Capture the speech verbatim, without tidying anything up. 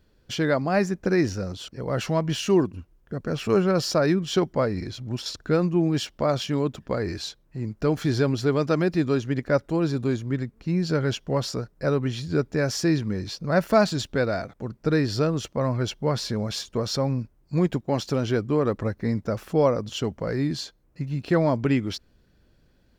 chega a mais de três anos. Eu acho um absurdo. A pessoa já saiu do seu país, buscando um espaço em outro país. Então fizemos levantamento em dois mil e quatorze e dois mil e quinze, a resposta era obtida até há seis meses. Não é fácil esperar por três anos para uma resposta em uma situação muito constrangedora para quem está fora do seu país e que quer um abrigo.